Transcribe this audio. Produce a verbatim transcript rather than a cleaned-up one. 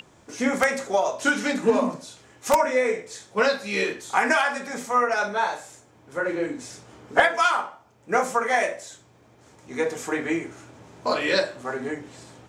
vinte-quatro. vinte-quatro. forty-eight. quarenta e oito. I know how to do for uh, math. Very good. Hey Bob! Don't forget, you get the free beer. Oh yeah. Very good.